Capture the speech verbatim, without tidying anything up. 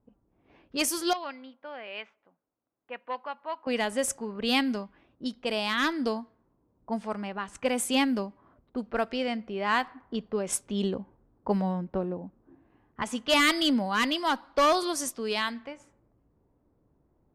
Y eso es lo bonito de esto, que poco a poco irás descubriendo y creando, conforme vas creciendo, tu propia identidad y tu estilo como odontólogo. Así que ánimo, ánimo a todos los estudiantes